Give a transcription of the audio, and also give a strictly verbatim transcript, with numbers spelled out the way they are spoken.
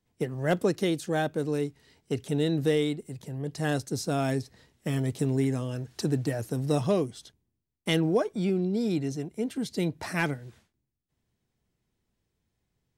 It replicates rapidly, it can invade, it can metastasize, and it can lead on to the death of the host. And what you need is an interesting pattern.